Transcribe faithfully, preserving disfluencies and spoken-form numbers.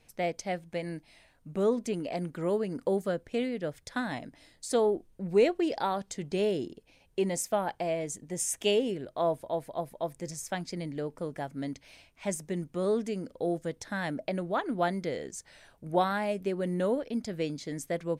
that have been building and growing over a period of time. So where we are today, in as far as the scale of, of, of, of the dysfunction in local government has been building over time. And one wonders why there were no interventions that were